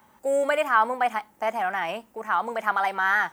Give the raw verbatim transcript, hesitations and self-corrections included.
กูไม่ได้ถามว่ามึงไปไปแถวไหนกูถามว่ามึงไปทำอะไรมา